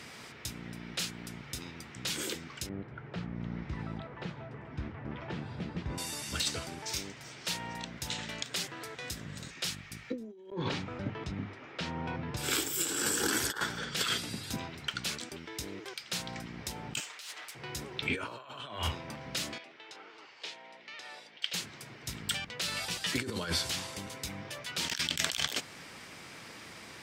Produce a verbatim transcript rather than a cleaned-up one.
맛있다. 이야, 이게 더 맛있어.